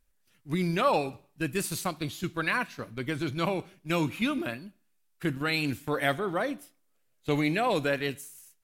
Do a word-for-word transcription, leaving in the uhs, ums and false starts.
We know that this is something supernatural because there's no, no human could reign forever, right? So we know that it's